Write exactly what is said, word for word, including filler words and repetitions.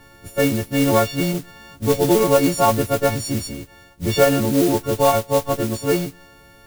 استيقظي واكلي بحضور الرئيس عبد الفتاح السيسي بشأن نمو قطاع الطاقة المصري